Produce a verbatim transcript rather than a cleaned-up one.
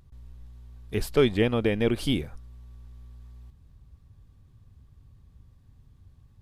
Estoy lleno de energía.